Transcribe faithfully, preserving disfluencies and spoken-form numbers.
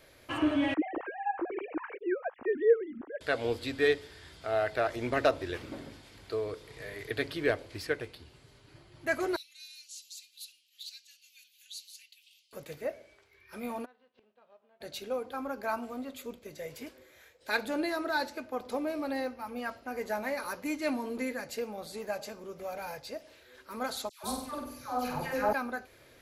একটা মসজিদে একটা ইনভার্টার দিলেন, তো এটা কি বিষয়টা কি? দেখুন, থেকে আমি ওনার যে চিন্তা ভাবনাটা ছিল ওটা আমরা গ্রামগঞ্জে ছুটতে চাইছি। তার জন্যই আমরা আজকে প্রথমে মানে আমি আপনাকে জানাই, আদি যে মন্দির আছে, মসজিদ আছে, গুরুদ্বারা আছে, আমরা আমরা